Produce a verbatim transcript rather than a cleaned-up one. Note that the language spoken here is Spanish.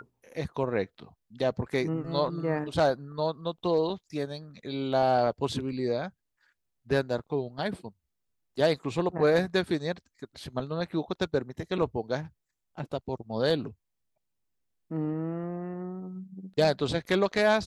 Es correcto, ya, porque no, mm, ya. o sea, no, no todos tienen la posibilidad de andar con un iPhone. Ya, incluso lo Claro. puedes definir, que, si mal no me equivoco, te permite que lo pongas hasta por modelo. Mm, Ya, entonces, ¿qué es lo que hace?